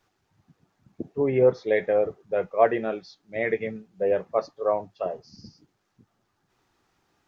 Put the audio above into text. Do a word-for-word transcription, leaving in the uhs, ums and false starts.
Two years later, the Cardinals made him their first-round choice.